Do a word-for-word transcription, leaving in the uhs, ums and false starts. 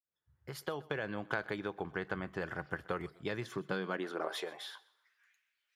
Esta ópera nunca ha caído completamente del repertorio y ha disfrutado de varias grabaciones.